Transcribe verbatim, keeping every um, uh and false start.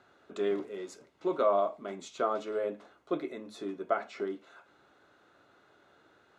do is plug our mains charger in, plug it into the battery,